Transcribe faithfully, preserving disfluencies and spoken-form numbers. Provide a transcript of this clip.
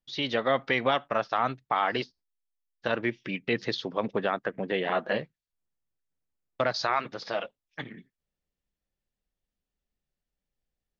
उसी जगह पे एक बार प्रशांत पहाड़ी सर भी पीटे थे शुभम को, जहां तक मुझे याद है। प्रशांत सर।